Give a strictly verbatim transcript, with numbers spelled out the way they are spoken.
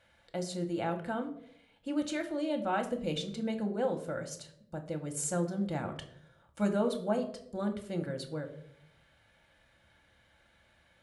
As to the outcome, he would cheerfully advise the patient to make a will first, but there was seldom doubt, for those white, blunt fingers were